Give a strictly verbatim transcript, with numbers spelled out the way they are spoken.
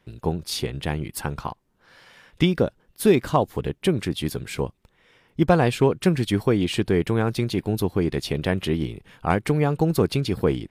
供前瞻与参考。第一个，最靠谱的政治局怎么说？一般来说，政治局会议是对中央经济工作会议的前瞻指引，而中央工作经济会议